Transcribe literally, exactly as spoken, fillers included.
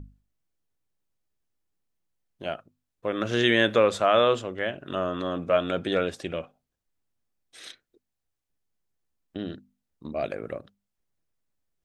Ya. Pues no sé si viene todos los sábados o qué. No, no, en plan, no he pillado el estilo. Mm, Vale, bro.